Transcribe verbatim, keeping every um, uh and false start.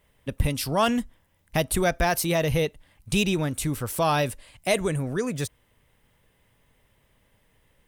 the pinch run, had two at-bats he had to hit. Didi went two for five. Edwin, who really just